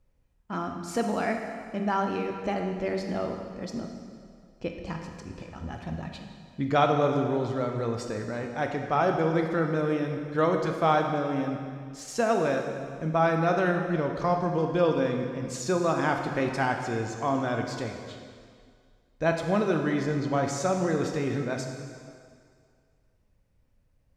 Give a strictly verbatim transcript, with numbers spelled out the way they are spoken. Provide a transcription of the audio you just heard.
um, similar in value, then there's no there's no taxes to be paid on that transaction. You gotta love the rules around real estate, right? I could buy a building for a million, grow it to five million, sell it, and buy another, you know, comparable building and still not have to pay taxes on that exchange. That's one of the reasons why some real estate investors